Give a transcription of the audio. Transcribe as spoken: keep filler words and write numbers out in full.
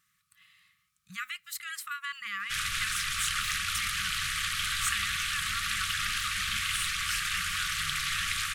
Jeg vil ikke beskyldes for at være nærig, men jeg synes, at det er så jeg vil høre, om jeg har fundet for